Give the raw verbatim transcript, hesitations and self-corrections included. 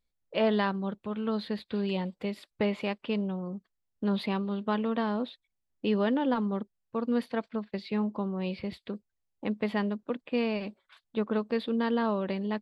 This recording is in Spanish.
El amor por los estudiantes, pese a que no, no seamos valorados, y bueno, el amor por nuestra profesión, como dices tú, empezando porque yo creo que es una labor en la